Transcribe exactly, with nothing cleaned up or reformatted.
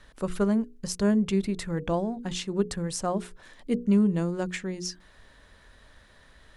fulfilling a stern duty to her doll as she would to herself, it knew no luxuries.